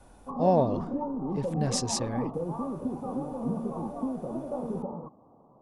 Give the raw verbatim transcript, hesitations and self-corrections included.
all if necessary.